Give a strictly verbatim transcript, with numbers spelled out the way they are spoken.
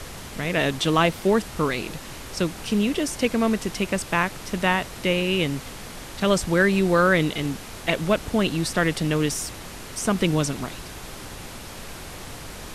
right? A July fourth parade. So can you just take a moment to take us back to that day and tell us where you were and, and at what point you started to notice something wasn't right?